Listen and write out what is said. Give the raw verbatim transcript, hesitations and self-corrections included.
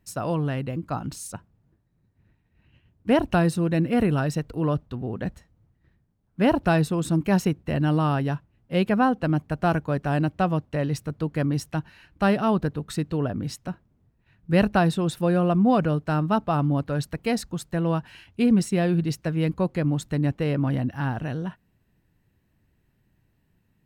olleiden kanssa. Vertaisuuden erilaiset ulottuvuudet. Vertaisuus on käsitteenä laaja, eikä välttämättä tarkoita aina tavoitteellista tukemista tai autetuksi tulemista. Vertaisuus voi olla muodoltaan vapaamuotoista keskustelua ihmisiä yhdistävien kokemusten ja teemojen äärellä.